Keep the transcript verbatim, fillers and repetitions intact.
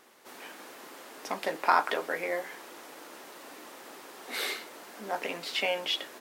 Something popped over here. Nothing's changed.